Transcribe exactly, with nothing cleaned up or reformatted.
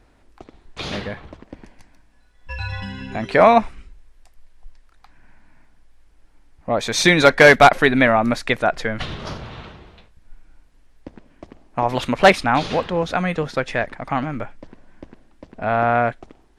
There you go. Thank you. Right, so as soon as I go back through the mirror, I must give that to him. Oh, I've lost my place now. What doors? How many doors did I check? I can't remember. Uh,